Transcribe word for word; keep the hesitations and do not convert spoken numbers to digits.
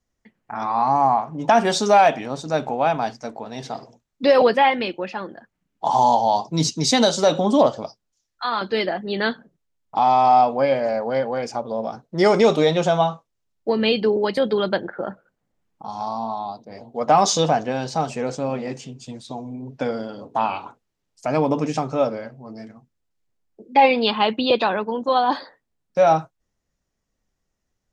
啊，你大学是在，比如说是在国外吗？还是在国内上的？对，我在美国上的。哦，你你现在是在工作了是吧？啊，对的，你呢？啊，我也我也我也差不多吧。你有你有读研究生吗？我没读，我就读了本科。啊，对，我当时反正上学的时候也挺轻松的吧，反正我都不去上课，对，我那种。但是你还毕业找着工作了？对啊，